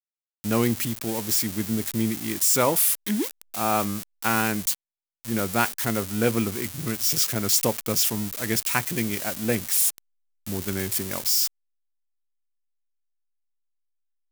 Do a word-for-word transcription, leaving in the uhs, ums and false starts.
knowing people obviously within the community itself. Mm-hmm. Um, and, you know, that kind of level of ignorance has kind of stopped us from, I guess, tackling it at length more than anything else.